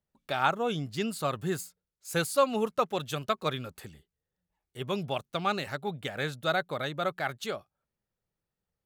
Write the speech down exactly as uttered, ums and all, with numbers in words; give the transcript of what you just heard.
କାର୍‌ର engine service ଶେଷ ମୁହୂର୍ତ୍ତ ପର୍ଯ୍ୟନ୍ତ କରିନଥିଲି, ଏବଂ ବର୍ତ୍ତମାନ ଏହାକୁ ଗ୍ୟାରେଜ୍ ଦ୍ୱାରା କରାଇବାର କାର୍ଯ୍ୟ